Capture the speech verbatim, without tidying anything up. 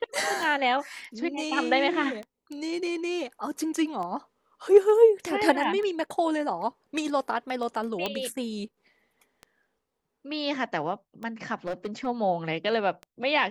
โฆษณาแล้วช่วยแนะนี่นำได้ไหมคะนี่นี่นี่เอาจริงๆเหรอเฮ้ยเฮ้ยแถวใช่ค่ะแถวนั้นไม่มีแมคโครเลยเหรอมีโลตัสไหมโลตัสหรือมีว่าบิ๊กซีมีค่ะแต่ว่ามันขับรถเป็นชั่วโมงเลยก็เลยแบบไม่อยาก